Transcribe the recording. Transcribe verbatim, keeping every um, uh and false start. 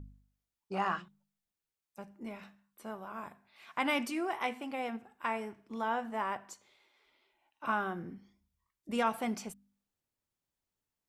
Yeah. Um, but yeah, it's a lot. And I do, I think I am, I love that, um, the authenticity